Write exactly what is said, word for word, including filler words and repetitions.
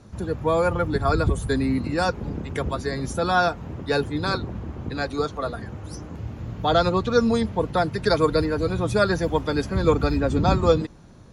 Esto se puede ver reflejado en la sostenibilidad, en capacidad instalada y al final en ayudas para la gente. Para nosotros es muy importante que las organizaciones sociales se fortalezcan en lo organizacional, lo